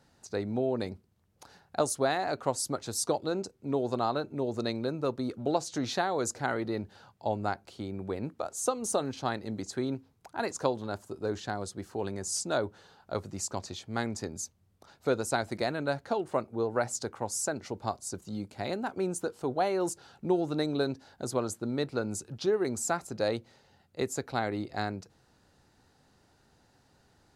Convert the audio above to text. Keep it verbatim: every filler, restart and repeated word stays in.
today morning. Elsewhere, across much of Scotland, Northern Ireland, Northern England, there'll be blustery showers carried in on that keen wind, but some sunshine in between, and it's cold enough that those showers will be falling as snow over the Scottish mountains. Further south again, and a cold front will rest across central parts of the U K, and that means that for Wales, Northern England, as well as the Midlands, during Saturday, it's a cloudy and